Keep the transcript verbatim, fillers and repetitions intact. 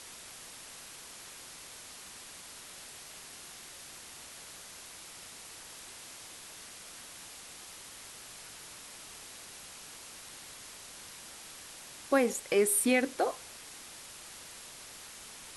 Pues es cierto